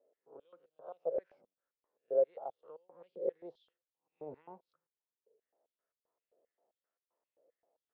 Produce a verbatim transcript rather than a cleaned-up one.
Λέω και μετά θα παίξουν. Δηλαδή αυτό με έχει κερδίσει. Mm-hmm.